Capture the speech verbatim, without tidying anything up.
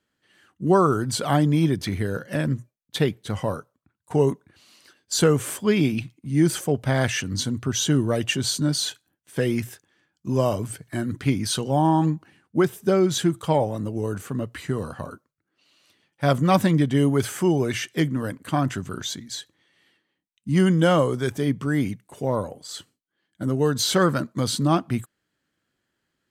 Words I needed to hear and take to heart. Quote, "So flee youthful passions and pursue righteousness, faith, love, and peace, along with those who call on the Lord from a pure heart. Have nothing to do with foolish, ignorant controversies. You know that they breed quarrels, and the Lord's servant must not be